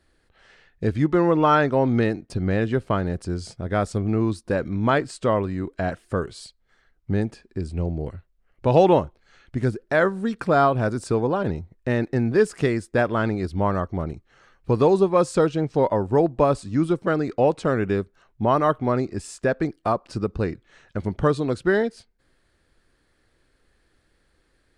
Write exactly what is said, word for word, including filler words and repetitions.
If you've been relying on Mint to manage your finances, I got some news that might startle you at first. Mint is no more. But hold on, because every cloud has its silver lining. And in this case, that lining is Monarch Money. For those of us searching for a robust, user-friendly alternative, Monarch Money is stepping up to the plate. And from personal experience,